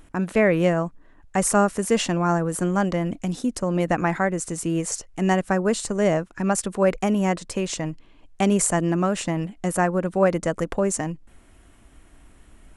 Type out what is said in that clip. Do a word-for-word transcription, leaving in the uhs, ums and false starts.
I'm very ill. I saw a physician while I was in London, and he told me that my heart is diseased, and that if I wish to live, I must avoid any agitation, any sudden emotion, as I would avoid a deadly poison.